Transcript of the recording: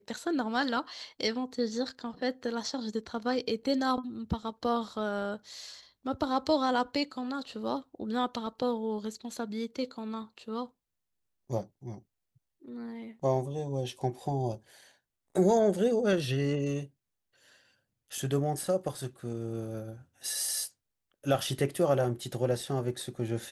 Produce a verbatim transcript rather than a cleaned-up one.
Personnes normales là, elles vont te dire qu'en fait la charge de travail est énorme par rapport, euh, bah, par rapport à la paix qu'on a, tu vois, ou bien par rapport aux responsabilités qu'on a, tu vois. Ouais, ouais. Ouais. Ouais, en vrai, ouais, je comprends. Ouais, ouais, en vrai, ouais, j'ai. Je te demande ça parce que euh, c- l'architecture, elle a une petite relation avec ce que je fais.